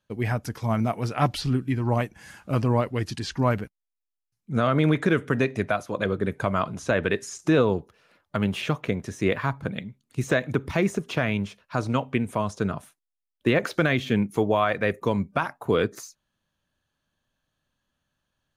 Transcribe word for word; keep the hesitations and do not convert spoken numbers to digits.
that we had to climb. That was absolutely the right uh, the right way to describe it. No, I mean, we could have predicted that's what they were going to come out and say, but it's still, I mean, shocking to see it happening. He's saying the pace of change has not been fast enough. The explanation for why they've gone backwards